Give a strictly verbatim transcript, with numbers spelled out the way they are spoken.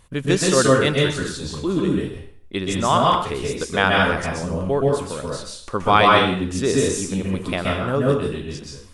If this sort of interest is included, it is not the case that matter has no importance for us, provided it exists even if we cannot know that it exists.